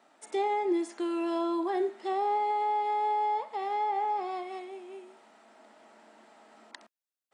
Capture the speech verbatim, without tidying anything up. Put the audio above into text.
In this growing pain,